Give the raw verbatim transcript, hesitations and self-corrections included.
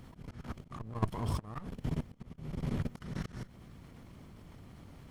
أمراض أخرى.